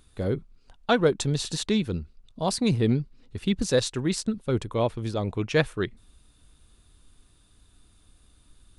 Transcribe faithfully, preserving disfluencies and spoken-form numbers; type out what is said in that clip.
ago, I wrote to Mister Stephen, asking him if he possessed a recent photograph of his Uncle Geoffrey.